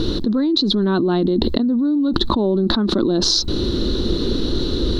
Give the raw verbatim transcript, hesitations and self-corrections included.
The branches were not lighted, and the room looked cold and comfortless.